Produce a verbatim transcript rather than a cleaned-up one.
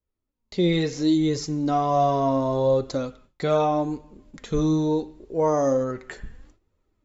This is not come to work.